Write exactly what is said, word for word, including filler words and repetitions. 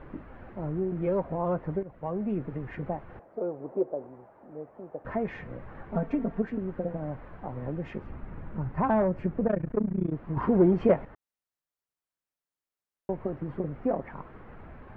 啊，因为炎黄特别是黄帝的这个时代，作为武帝本纪的开始啊，这个不是一个偶然的事情啊，它是不但是根据古书文献，包括提出的调查。